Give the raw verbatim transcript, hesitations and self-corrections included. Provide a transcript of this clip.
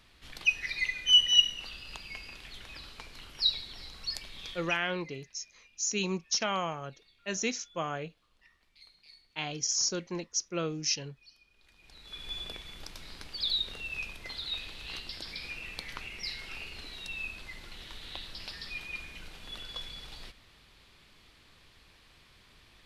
around it seemed charred as if by a sudden explosion.